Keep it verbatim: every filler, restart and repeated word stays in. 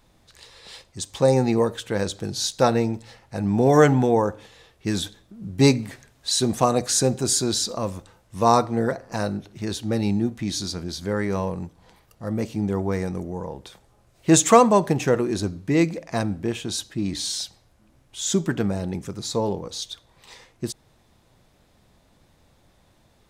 His playing in the orchestra has been stunning, and more and more his big symphonic synthesis of Wagner and his many new pieces of his very own are making their way in the world. His trombone concerto is a big, ambitious piece, super demanding for the soloist.